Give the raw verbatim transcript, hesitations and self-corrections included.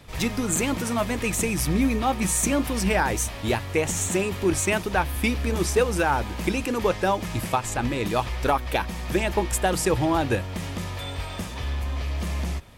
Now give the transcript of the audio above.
de duzentos e noventa e seis mil e novecentos reais e até cem por cento da F I P no seu usado. Clique no botão e faça a melhor troca. Venha conquistar o seu Honda.